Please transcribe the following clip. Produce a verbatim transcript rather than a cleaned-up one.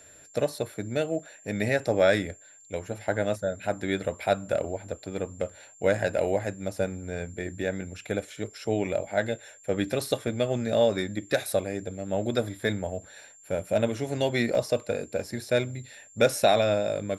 ترسخ في دماغه ان هي طبيعيه. لو شاف حاجه مثلا حد بيضرب حد، او واحده بتضرب واحد، او واحد مثلا بي- بيعمل مشكله في شغ- شغل او حاجه، فبيترسخ في دماغه ان اه دي, دي بتحصل، هي ده موجوده في الفيلم اهو. ف- فانا بشوف ان هو بيأثر تأ- تأثير سلبي بس على